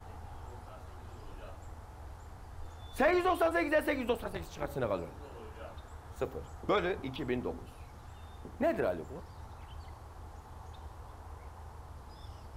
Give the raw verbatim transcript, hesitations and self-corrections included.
sekiz yüz doksan sekizden sekiz yüz doksan sekiz çıkarsına kalıyor. Sıfır. Bölü iki bin dokuz. Nedir Ali bu?